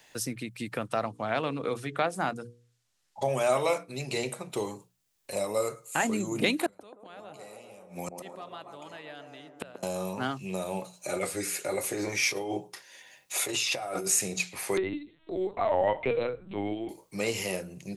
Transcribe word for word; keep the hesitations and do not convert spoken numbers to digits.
assim, que, que cantaram com ela, eu, não- eu vi quase nada. Com ela, ninguém cantou. Ela Ai, foi ninguém única. cantou com ela? Ninguém, amor. Tipo a Madonna e a Anitta. Não, Não. não. Ela fez, ela fez um show fechado, assim, tipo, foi o- a ópera do Mayhem.